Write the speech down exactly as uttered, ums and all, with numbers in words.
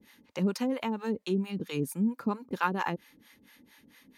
Der Hotelerbe Emil Dresen kommt gerade als